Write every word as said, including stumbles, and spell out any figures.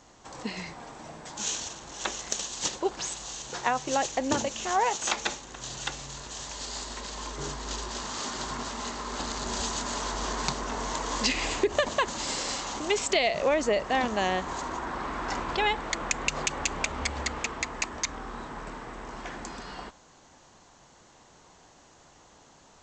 Oops, Alfie liked another carrot. Missed it. Where is it? There and there. Come here.